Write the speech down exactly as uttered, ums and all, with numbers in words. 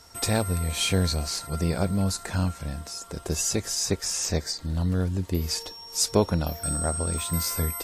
Tablet assures us with the utmost confidence that the six six six number of the beast, spoken of in Revelations thirteen,